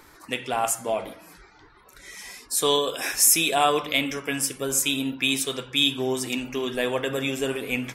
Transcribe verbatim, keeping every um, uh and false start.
the class body. So C out, enter principal C in P, so the P goes into like whatever user will enter